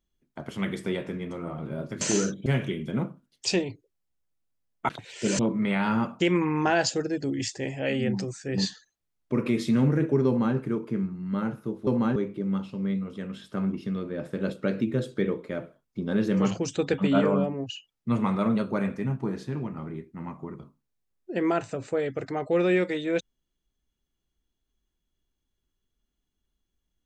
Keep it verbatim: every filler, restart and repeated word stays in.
la persona que esté atendiendo la, la atención al cliente, ¿no? Sí. Pero eso me ha... Qué mala suerte tuviste ahí, entonces. Porque si no me recuerdo mal, creo que en marzo fue mal, fue que más o menos ya nos estaban diciendo de hacer las prácticas, pero que a finales de marzo... Pues justo te pilló, mandaron, vamos. Nos mandaron ya cuarentena, puede ser, o en abril, no me acuerdo. En marzo fue, porque me acuerdo yo que yo